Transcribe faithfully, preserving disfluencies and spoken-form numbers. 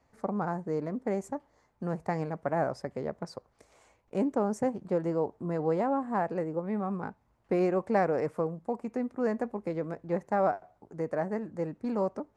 formadas de la empresa no están en la parada, o sea que ya pasó. Entonces yo le digo, me voy a bajar, le digo a mi mamá, pero claro, eh, fue un poquito imprudente porque yo, me- yo estaba detrás del, del piloto